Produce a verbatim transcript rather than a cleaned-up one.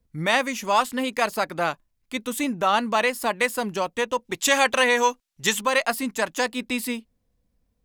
ਮੈਂ ਵਿਸ਼ਵਾਸ ਨਹੀਂ ਕਰ ਸਕਦਾ ਕਿ ਤੁਸੀਂ ਦਾਨ ਬਾਰੇ ਸਾਡੇ ਸਮਝੌਤੇ ਤੋਂ ਪਿੱਛੇ ਹਟ ਰਹੇ ਹੋ ਜਿਸ ਬਾਰੇ ਅਸੀਂ ਚਰਚਾ ਕੀਤੀ ਸੀ।